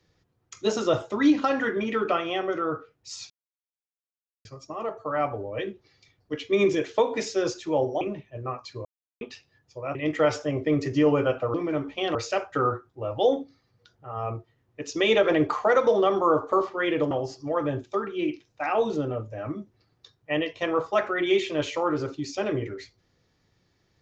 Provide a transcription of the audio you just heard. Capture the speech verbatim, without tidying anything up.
This is a three hundred meter diameter sphere, so it's not a paraboloid, which means it focuses to a line and not to a point. So that's an interesting thing to deal with at the aluminum pan receptor level. Um, it's made of an incredible number of perforated aluminals, more than thirty-eight thousand of them, and it can reflect radiation as short as a few centimeters.